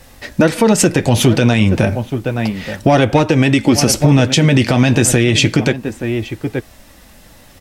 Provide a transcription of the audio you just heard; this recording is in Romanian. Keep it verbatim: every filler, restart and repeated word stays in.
dar fără să te consulte înainte. Oare poate medicul să spună ce medicamente să iei și câte...